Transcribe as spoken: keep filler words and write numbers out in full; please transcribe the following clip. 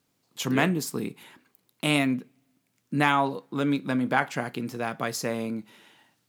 tremendously. Yeah. And now let me let me backtrack into that by saying